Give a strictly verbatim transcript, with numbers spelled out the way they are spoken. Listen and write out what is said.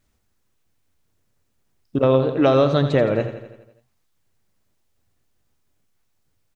Los, los dos son chéveres.